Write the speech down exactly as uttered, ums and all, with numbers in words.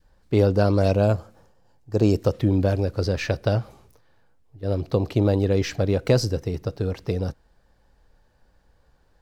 Példám erre Greta Thunbergnek az esete. Ugye nem tudom ki mennyire ismeri a kezdetét a történet.